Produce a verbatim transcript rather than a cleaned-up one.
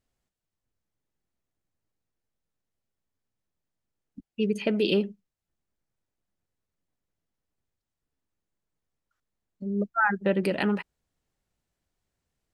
ايه بتحبي ايه؟ الله على البرجر، انا بحب